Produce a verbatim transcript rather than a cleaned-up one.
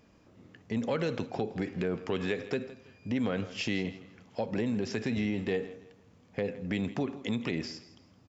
In order to cope with the projected demand, she outlined the strategy that had been put in place.